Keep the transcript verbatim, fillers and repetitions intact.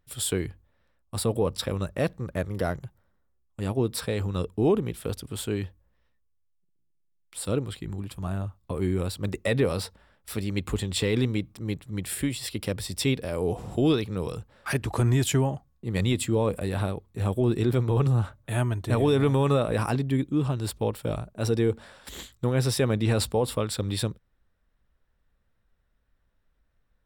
forsøg. Og så roer tre hundrede atten atten gange. Og jeg roede tre hundrede og otte mit første forsøg. Så er det måske muligt for mig at øge også. Men det er det også. Fordi mit potentiale, mit, mit, mit fysiske kapacitet er overhovedet ikke noget. Ej, du er kun niogtyve år? Jamen, jeg er niogtyve år, og jeg har, jeg har roet elleve måneder. Ja, men det... Jeg har roet elleve måneder, og jeg har aldrig dykket udholdenhedssport før. Altså, det er jo... Nogle gange så ser man de her sportsfolk, som ligesom